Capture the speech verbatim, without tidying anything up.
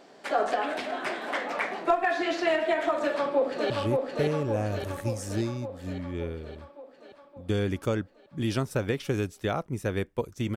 Tata, pokaż jeszcze, jak ja chodzę po kuchni. J'étais la risée du, euh, de l'école. Les gens savaient que je faisais du théâtre, mais ils savaient pas. Ils